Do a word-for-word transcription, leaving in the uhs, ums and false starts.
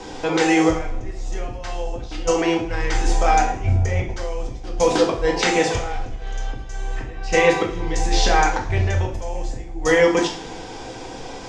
Emily rock this yo, what she know me when I hit the spot. These fake bros used to post about that chicken spot. Had a chance, but you missed a shot. I can never post, you real, but you